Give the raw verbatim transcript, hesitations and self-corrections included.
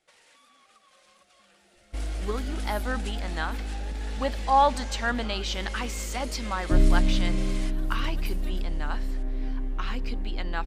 Will you ever be enough? With all determination, I said to my reflection, I could be enough. I could be enough